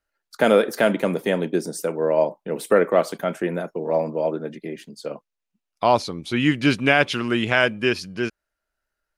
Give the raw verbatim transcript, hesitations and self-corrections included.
it's kind of it's kind of become the family business that we're all, you know, spread across the country in that, but we're all involved in education. So awesome. So you've just naturally had this, this